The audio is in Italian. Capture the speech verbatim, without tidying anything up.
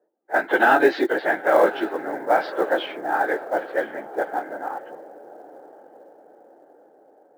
Cantonade si presenta oggi come un vasto cascinale parzialmente abbandonato.